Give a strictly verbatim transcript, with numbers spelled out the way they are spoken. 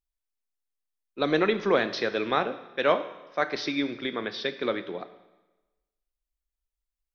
La menor influència del mar, però, fa que sigui un clima més sec que l'habitual.